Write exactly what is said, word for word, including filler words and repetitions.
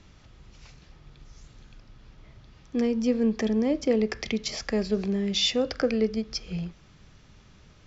найди в интернете электрическая зубная щетка для детей